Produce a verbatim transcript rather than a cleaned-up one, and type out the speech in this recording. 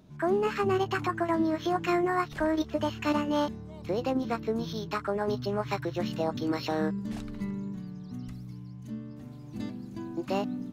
こんな離れたところに牛を飼うのは非効率ですからね。ついでに雑に引いたこの道も削除しておきましょう。で、